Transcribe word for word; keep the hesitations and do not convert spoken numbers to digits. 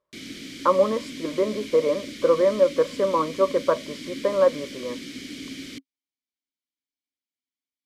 Amb un estil ben diferent, trobem el tercer monjo que participa en la Bíblia.